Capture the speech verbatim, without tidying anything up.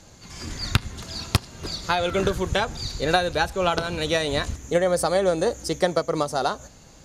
Hi, welcome to food tape. என்னடா இது basketball ஆடுதான்னு நினைக்காதீங்க. என்னுடைய சமையல் வந்து சிக்கன் பெப்பர் மசாலா.